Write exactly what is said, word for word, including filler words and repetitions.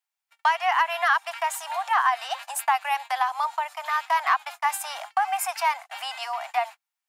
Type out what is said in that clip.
Pada arena aplikasi Mudah Alih, Instagram telah memperkenalkan aplikasi permesejan video dan